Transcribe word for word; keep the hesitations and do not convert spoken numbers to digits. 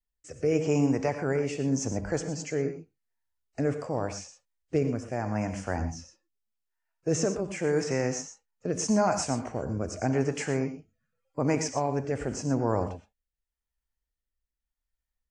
the baking, the decorations, and the Christmas tree, and of course, being with family and friends. The simple truth is that it's not so important what's under the tree. What makes all the difference in the world